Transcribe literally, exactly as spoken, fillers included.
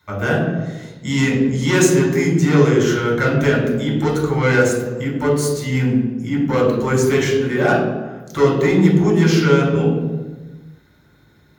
А, да? И если ты делаешь, э, контент и под Quest, и под Steam, и под PlayStation VR, то ты не будешь, э, ну